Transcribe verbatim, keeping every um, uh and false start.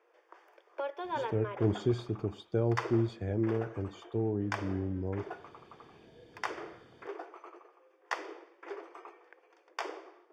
Stack consisted of Stelpies, Hammer and Story during mode.